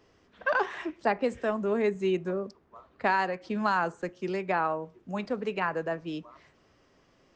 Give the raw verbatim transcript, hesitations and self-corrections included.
Pra questão do resíduo. Cara, que massa, que legal. Muito obrigada, Davi.